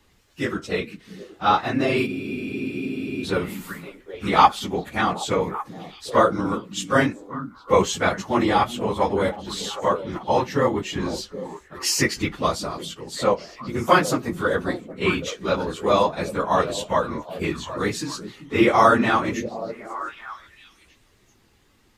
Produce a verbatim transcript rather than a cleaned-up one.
give or take, uh, and they of the obstacle count. So Spartan Sprint boasts about twenty obstacles, all the way up to Spartan Ultra, which is like sixty plus obstacles. So you can find something for every age level, as well as there are the Spartan Kids races. They are now introduced.